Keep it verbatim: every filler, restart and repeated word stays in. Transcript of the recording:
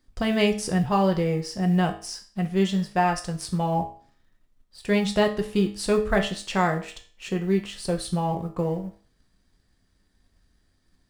Playmates and holidays and nuts and visions vast and small. Strange that defeat so precious charged should reach so small a goal.